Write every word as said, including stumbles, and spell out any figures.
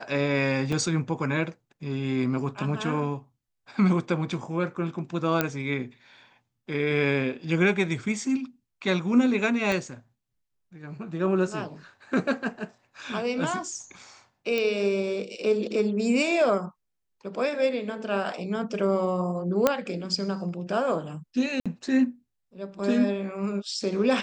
Eh, yo soy un poco nerd y me gusta Ajá. mucho, me gusta mucho jugar con el computador, así que eh, yo creo que es difícil que alguna le gane a esa, digamos, digámoslo así. Claro. Así, Además, eh, el, el video lo podés ver en otra, en otro lugar que no sea una computadora. sí, sí, Lo podés ver sí. en un celular.